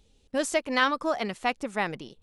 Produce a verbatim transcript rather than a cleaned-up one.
Most economical and effective remedy.